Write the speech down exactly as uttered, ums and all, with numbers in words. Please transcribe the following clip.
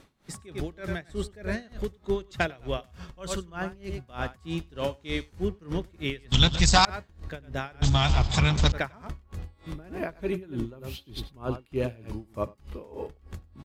इसके वोटर महसूस कर रहे हैं खुद को छला हुआ। और सुनवाएंगे एक बातचीत रॉ के पूर्व प्रमुख एस दुलत के साथ कंधार विमान अपहरण पर कहा, मैंने आखिरी लफ्ज इस्तेमाल किया है गूफ अप, तो